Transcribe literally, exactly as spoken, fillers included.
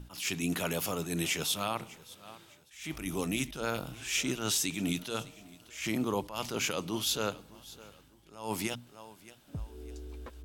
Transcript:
ședinca fără de necesar, și prigonită, și răstignită, și îngropată și adusă la o viață